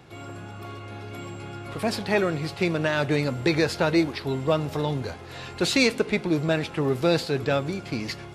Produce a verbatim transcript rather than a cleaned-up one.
Professor Taylor and his team are now doing a bigger study which will run for longer to see if the people who've managed to reverse their diabetes